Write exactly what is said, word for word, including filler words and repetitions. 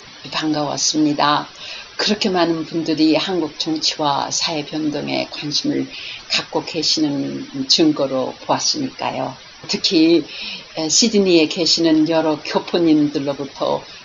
반가웠습니다. 그렇게 많은 분들이 한국 정치와 사회 변동에 관심을 갖고 계시는 증거로 보았으니까요. 특히 시드니에 계시는 여러 교포님들로부터